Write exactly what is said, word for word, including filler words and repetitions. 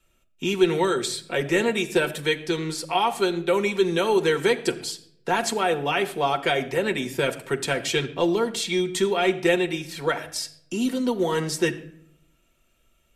Even worse, identity theft victims often don't even know they're victims. That's why LifeLock Identity Theft Protection alerts you to identity threats, even the ones that